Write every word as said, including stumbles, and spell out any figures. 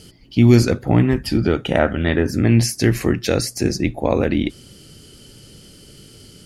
He was appointed to the cabinet as Minister for Justice, Equality